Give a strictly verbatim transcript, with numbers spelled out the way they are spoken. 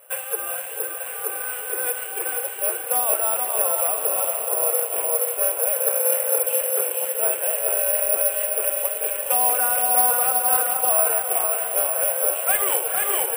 بگو بگو